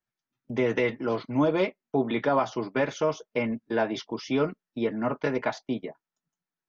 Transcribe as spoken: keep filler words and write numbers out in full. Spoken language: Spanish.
Desde los nueve publicaba sus versos en "La Discusión" y "El Norte de Castilla".